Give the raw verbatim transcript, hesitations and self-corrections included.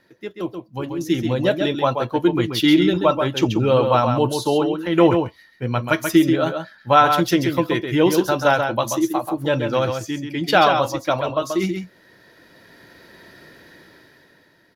Tiếp tục với những gì mới nhất liên quan tới covid mười chín, liên quan tới chủng ngừa và một số những thay đổi về mặt vaccine nữa. Và chương trình thì không thể thiếu sự tham gia của bác sĩ Phạm Phúc Nhân rồi. Xin kính chào và xin cảm ơn bác sĩ.